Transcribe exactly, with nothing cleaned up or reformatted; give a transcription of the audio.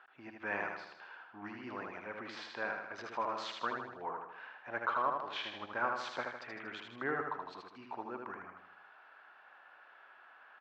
He advanced, reeling at every step as if on a springboard, and accomplishing without spectators miracles of equilibrium.